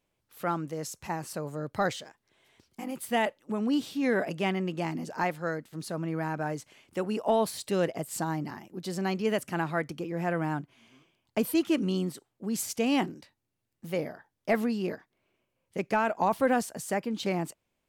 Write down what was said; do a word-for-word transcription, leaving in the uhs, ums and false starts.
from this Passover Parsha. And it's that when we hear again and again, as I've heard from so many rabbis, that we all stood at Sinai, which is an idea that's kind of hard to get your head around. I think it means we stand there every year, that God offered us a second chance.